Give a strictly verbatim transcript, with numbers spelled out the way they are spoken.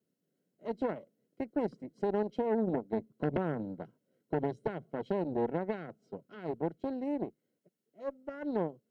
E cioè che questi, se non c'è uno che comanda come sta facendo il ragazzo ai porcellini, e vanno